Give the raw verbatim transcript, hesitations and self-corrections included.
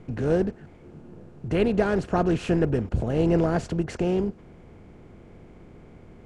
good. Danny Dimes probably shouldn't have been playing in last week's game.